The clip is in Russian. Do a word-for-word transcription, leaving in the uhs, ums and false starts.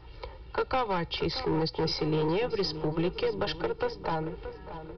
Какова численность населения в Республике Башкортостан?